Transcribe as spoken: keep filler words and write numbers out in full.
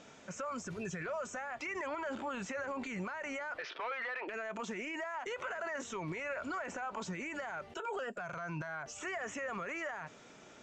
Son se pone celosa, tienen unas pulseras con Kiss Maria, spoiler, ganaba poseída, y para resumir, no estaba poseída, tampoco de parranda, se hacía de morida.